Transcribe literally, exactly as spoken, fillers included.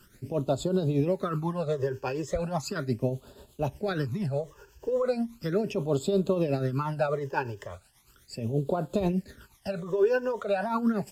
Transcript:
importaciones de hidrocarburos desde el país euroasiático, las cuales, dijo, cubren el ocho por ciento de la demanda británica. Según Kwarteng, el gobierno creará una